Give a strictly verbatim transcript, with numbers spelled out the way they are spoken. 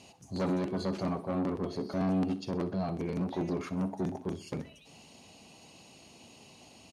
Uzamenye ko Satani akwanga rwose kandi icyo aba agambiriye ni ukukugusha no kugukoza isoni.